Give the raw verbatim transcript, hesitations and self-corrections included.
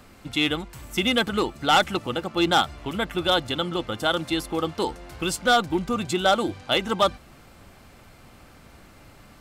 చేయడం, సినీ నటులు ప్లాట్లు కొనకపోయినా కొన్నట్లుగా జనంలో ప్రచారం చేసుకోవడంతో కృష్ణా, గుంటూరు జిల్లాలు హైదరాబాద్